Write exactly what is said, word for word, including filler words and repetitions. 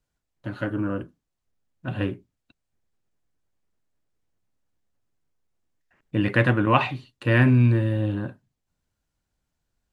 محتاج حاجة من الوالد. أهي. اللي كتب الوحي كان آه،